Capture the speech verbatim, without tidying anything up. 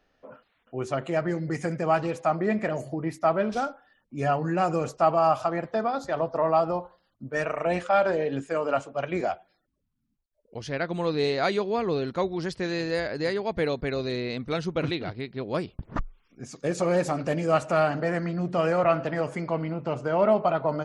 Pues aquí había un Vicente Valles también, que era un jurista belga, y a un lado estaba Javier Tebas y al otro lado Bert Reichard, el C E O de la Superliga. O sea, era como lo de Iowa, lo del caucus este de, de, de Iowa, pero, pero de, en plan Superliga. qué, qué guay. Eso, eso es, han tenido hasta, en vez de minuto de oro, han tenido cinco minutos de oro para